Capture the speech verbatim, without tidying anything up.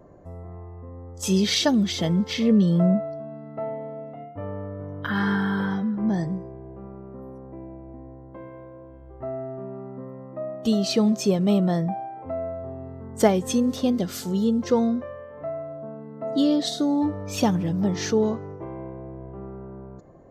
及圣神之名，阿们。弟兄姐妹们，在今天的福音中，耶稣向人们说：